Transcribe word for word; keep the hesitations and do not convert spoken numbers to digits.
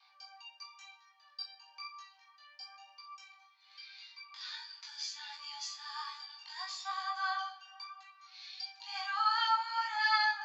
Tantos años han pasado, pero ahora